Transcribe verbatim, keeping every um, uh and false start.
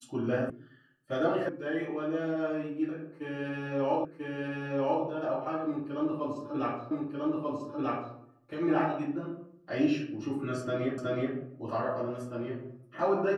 كلّها، فده ما يخلّيك تتضايق ولا ييجي لك عق عقدة أو حاجة من الكلام ده خالص، لأ بالعكس، من الكلام ده خالص، لأ بالعكس، كمّل عادي جدًا، عيش وشوف ناس تانية تانية واتعرّف على ناس تانية، حاول دايمًا